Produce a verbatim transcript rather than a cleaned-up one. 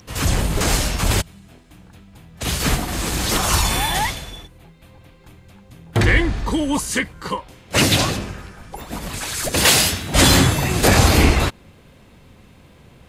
電光石火。